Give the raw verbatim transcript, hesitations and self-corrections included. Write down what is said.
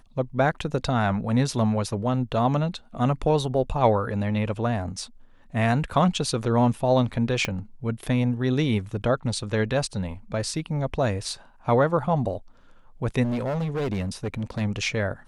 look back to the time when Islam was the one dominant, unopposable power in their native lands, and, conscious of their own fallen condition, would fain relieve the darkness of their destiny by seeking a place, however humble, within the only radiance they can claim to share.